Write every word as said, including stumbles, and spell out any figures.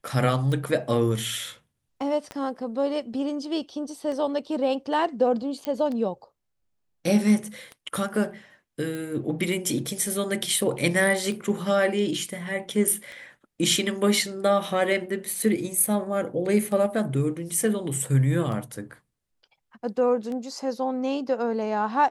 Karanlık ve ağır. Evet kanka, böyle birinci ve ikinci sezondaki renkler dördüncü sezon yok. Evet kanka, e, o birinci ikinci sezondaki işte o enerjik ruh hali, işte herkes işinin başında, haremde bir sürü insan var olayı falan filan, dördüncü sezonda sönüyor artık. Ha, dördüncü sezon neydi öyle ya?